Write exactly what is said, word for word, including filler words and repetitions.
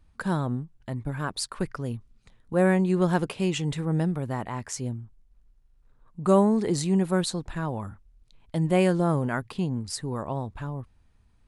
Come, and perhaps quickly, wherein you will have occasion to remember that axiom. Gold is universal power, and they alone are kings who are all powerful.